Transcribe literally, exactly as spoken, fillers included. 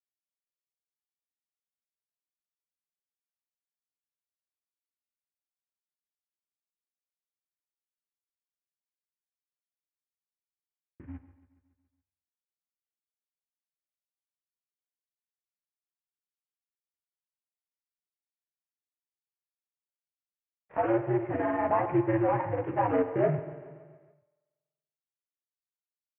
خلاص مش هبعت لي كذا واحدة كده على الواتساب.